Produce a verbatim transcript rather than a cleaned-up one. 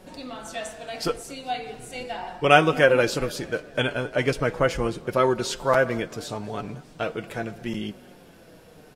Cookie Monster, but I so, can see why you would say that. When I look at it, I sort of see that, and I guess my question was, if I were describing it to someone, that would kind of be